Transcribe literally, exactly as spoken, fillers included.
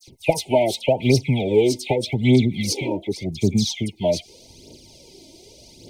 That's why I stopped listening to those types of music until it just, it didn't suit my